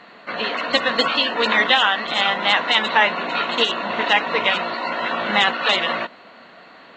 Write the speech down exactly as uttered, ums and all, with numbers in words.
the tip of the teat when you're done, and that sanitizes the teat and protects against mastitis.